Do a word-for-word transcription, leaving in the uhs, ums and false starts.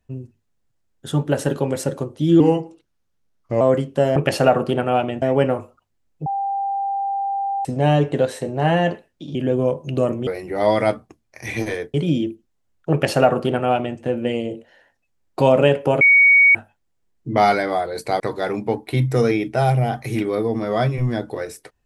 Es un placer conversar contigo. Ahorita empezar la rutina nuevamente. Ah, Bueno, final, quiero cenar y luego dormir Bien, yo ahora, eh, y empezar la rutina nuevamente de correr por... vale, vale, está tocar un poquito de guitarra y luego me baño y me acuesto.